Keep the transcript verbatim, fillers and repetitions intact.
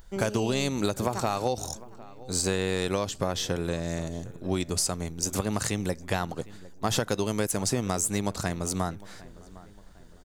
כדורים לטווח הארוך זה לא השפעה של וויד או סמים, זה דברים אחרים לגמרי. מה שהכדורים בעצם עושים, הם מאזנים אותך עם הזמן.